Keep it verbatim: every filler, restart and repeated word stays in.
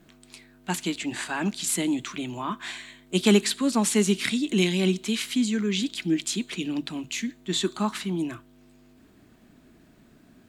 parce qu'elle est une femme qui saigne tous les mois et qu'elle expose dans ses écrits les réalités physiologiques multiples et longtemps tues de ce corps féminin.